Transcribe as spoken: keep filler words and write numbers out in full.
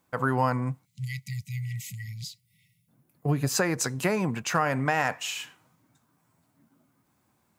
everyone write their thing on freeze. We could say it's a game to try and match